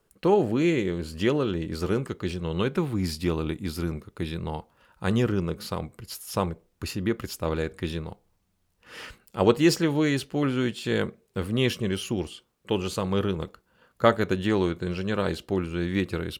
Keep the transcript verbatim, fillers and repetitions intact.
то вы сделали из рынка казино. Но это вы сделали из рынка казино, а не рынок сам, сам по себе представляет казино. А вот если вы используете внешний ресурс, тот же самый рынок, как это делают инженера, используя ветер,